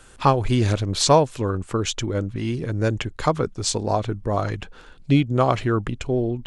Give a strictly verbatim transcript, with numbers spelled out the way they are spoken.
How he had himself learned first to envy and then to covet this allotted bride need not here be told.